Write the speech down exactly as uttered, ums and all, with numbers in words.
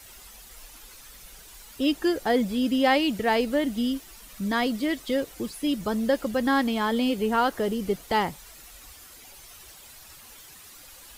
इक अल्जीरियाई ड्राइवर गी नाइजर च उस्सी बंधक बनाने आह्‌लें रिहा करी दित्ता ऐ।